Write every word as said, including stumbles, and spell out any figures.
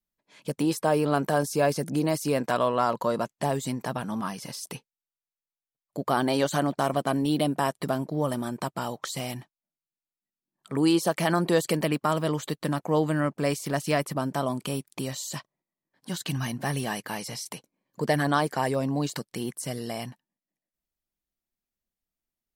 ja tiistai-illan tanssiaiset Guinnessien talolla alkoivat täysin tavanomaisesti. Kukaan ei osannut arvata niiden päättyvän kuoleman tapaukseen. Louisa Cannon työskenteli palvelustyttönä Grosvenor Placella sijaitsevan talon keittiössä, joskin vain väliaikaisesti, kuten hän aika ajoin muistutti itselleen.